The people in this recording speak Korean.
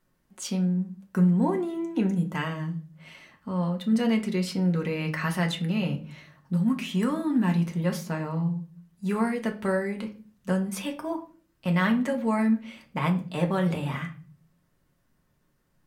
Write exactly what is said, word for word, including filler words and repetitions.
아침 굿모닝입니다. 어, 좀 전에 들으신 노래의 가사 중에 너무 귀여운 말이 들렸어요. You're the bird, 넌 새고, and I'm the worm, 난 애벌레야.